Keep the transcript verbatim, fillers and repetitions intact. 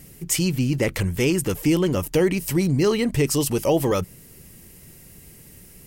T V that conveys the feeling of thirty-three million pixels with over a